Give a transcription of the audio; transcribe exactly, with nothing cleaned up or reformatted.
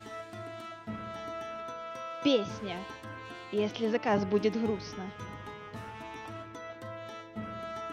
Песня, если заказ будет грустно.